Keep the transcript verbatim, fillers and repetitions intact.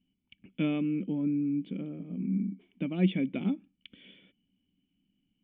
Ähm, und ähm, da war ich halt da.